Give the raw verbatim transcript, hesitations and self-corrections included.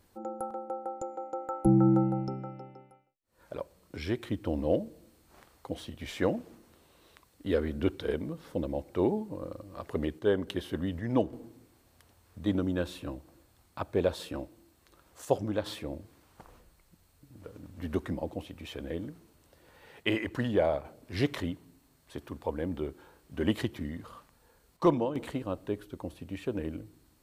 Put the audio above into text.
Alors, j'écris ton nom, Constitution. Il y avait deux thèmes fondamentaux. Un premier thème qui est celui du nom, dénomination, appellation, formulation du document constitutionnel. Et, et puis il y a j'écris, c'est tout le problème de, de l'écriture. Comment écrire un texte constitutionnel?